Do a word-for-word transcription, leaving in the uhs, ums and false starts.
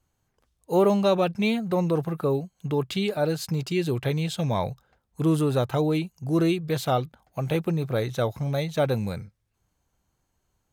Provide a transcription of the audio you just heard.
औरंगाबादनि दन्दरफोरखौ द'थि आरो स्निथि जौथाइनि समाव रुजुजाथावै गुरै बेसाल्ट अन्थाइफोरनिफ्राय जावखांनाय जादोंमोन।